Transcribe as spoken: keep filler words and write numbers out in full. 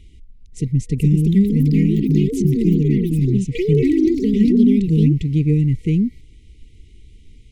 said Mister Garland, when I had made some further inquiries of him. "I'm not going to give you anything.